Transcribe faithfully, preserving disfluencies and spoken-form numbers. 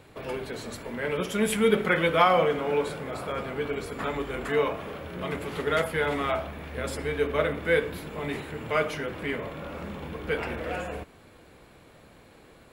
Policija sam spomenuo, zašto nisu ljude pregledavali na ulasku na stadion, vidjeli ste tamo da je bio na onim fotografijama, ja sam vidio barem pet onih bačuja od piva, od pet litara.